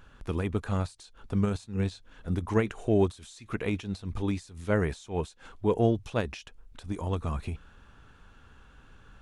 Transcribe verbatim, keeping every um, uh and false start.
The labor castes, the mercenaries, and the great hordes of secret agents and police of various sorts were all pledged to the oligarchy.